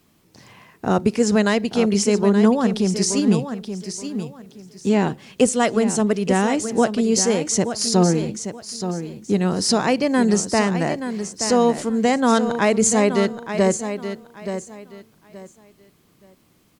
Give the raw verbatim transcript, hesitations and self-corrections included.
Uh, because when I became uh, disabled, no one came to see me. No one came to see me. Yeah, it's like when yeah. somebody dies, like when what somebody can you dies, say except sorry? Except sorry. You know, so I didn't understand you know, so that. Didn't understand so that. from then on, so I decided on, I that, decided that. that